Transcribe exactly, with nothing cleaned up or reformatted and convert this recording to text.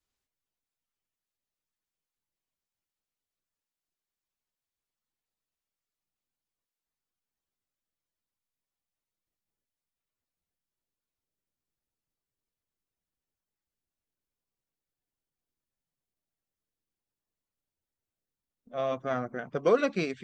اه فاهمك فاهم. طب بقول لك ايه،